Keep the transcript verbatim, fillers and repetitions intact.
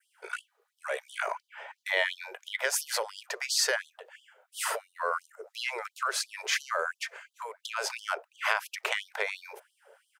right now. And I guess there's a lot to be said for being the person in charge who does not have to campaign